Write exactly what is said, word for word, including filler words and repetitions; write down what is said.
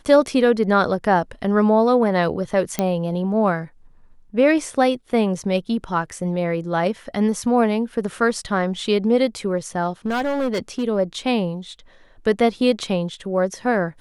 Still Tito did not look up, and Romola went out without saying any more. Very slight things make epochs in married life, and this morning, for the first time, she admitted to herself not only that Tito had changed, but that he had changed towards her.